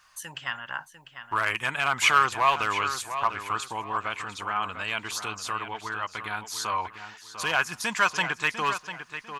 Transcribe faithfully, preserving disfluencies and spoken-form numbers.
It's in Canada. It's in Canada. Right, and, and I'm sure right. as well there was sure well, probably there First World War veterans around, and they understood sort of what we were up against. So, so yeah, it's, it's interesting to take those